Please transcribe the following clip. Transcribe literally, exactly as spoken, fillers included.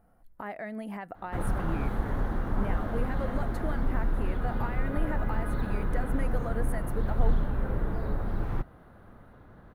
I Only Have Eyes for You. Now, we have a lot to unpack here. The I Only Have Eyes for You does make a lot of sense with the whole